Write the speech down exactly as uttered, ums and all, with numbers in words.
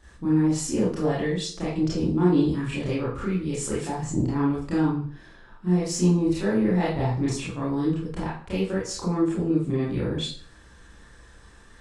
When I sealed letters that contained money after they were previously fastened down with gum, I have seen you throw your head back, Mister Roland, with that favorite scornful movement of yours.